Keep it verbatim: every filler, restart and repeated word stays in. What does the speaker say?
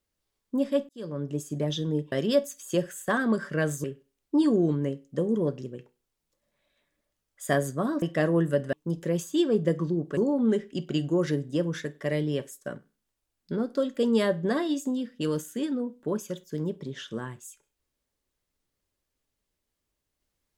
Не хотел он для себя жены, творец всех самых разумный, неумной да уродливой. Созвал и король во дворе некрасивой да глупой, умных и пригожих девушек королевства. Но только ни одна из них его сыну по сердцу не пришлась.